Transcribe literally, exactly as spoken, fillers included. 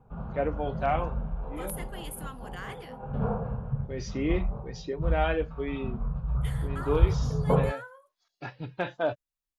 Quero voltar um dia. Você conheceu a muralha? Conheci, conheci a muralha. Fui, fui em dois. É...